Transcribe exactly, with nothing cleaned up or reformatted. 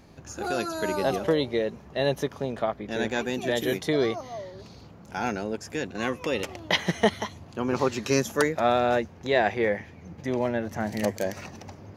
So I feel like it's a pretty good That's deal. pretty good. And it's a clean copy, too. And I got Banjo-Tooie. I don't know. Looks good. I never played it. You want me to hold your games for you? Uh, yeah, here. Do one at a time here. Okay.